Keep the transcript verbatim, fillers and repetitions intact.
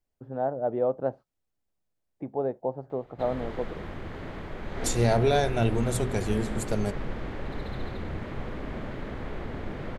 había otras tipo de cosas que los causaban en nosotros. Se habla en algunas ocasiones justamente